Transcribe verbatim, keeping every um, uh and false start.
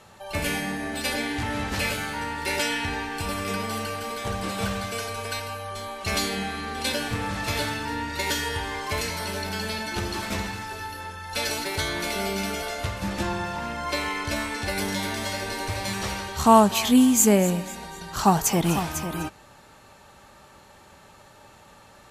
خاکریز خاطره